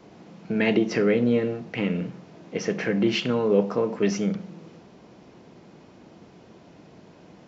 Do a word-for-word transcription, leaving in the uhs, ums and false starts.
Mediterranean Penne is a traditional local cuisine.